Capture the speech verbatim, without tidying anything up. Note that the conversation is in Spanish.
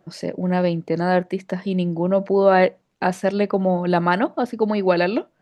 no sé, una veintena de artistas y ninguno pudo a- hacerle como la mano, así como igualarlo.